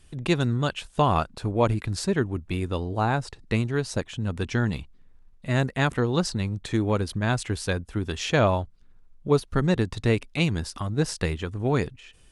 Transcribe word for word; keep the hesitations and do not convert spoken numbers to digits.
He had given much thought to what he considered would be the last dangerous section of the journey, and after listening to what his master said through the shell, was permitted to take Amos on this stage of the voyage.